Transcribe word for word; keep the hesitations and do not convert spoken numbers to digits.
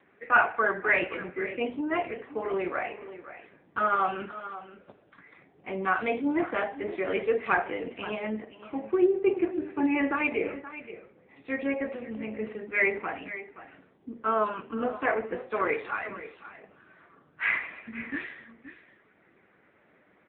spot for a break, and if you're thinking that, you're totally right. Um, and not making this up, this really just happened, and hopefully you think it's as funny as I do. Mister Jacob doesn't think this is very funny. Um, I'm going to start with the story time.